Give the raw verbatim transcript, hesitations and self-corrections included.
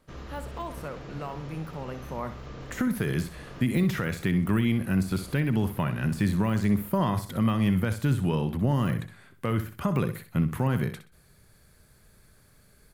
has also long been calling for. Truth is, the interest in green and sustainable finance is rising fast among investors worldwide, both public and private.